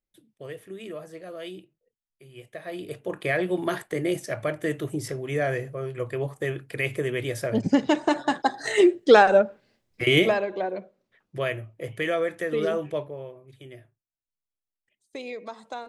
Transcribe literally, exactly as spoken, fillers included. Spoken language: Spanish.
podés fluir o has llegado ahí y estás ahí, es porque algo más tenés aparte de tus inseguridades o de lo que vos de- crees que deberías saber. Claro, ¿Sí? claro, claro. Bueno, espero haberte ayudado Sí, un poco, Virginia. sí, bastante.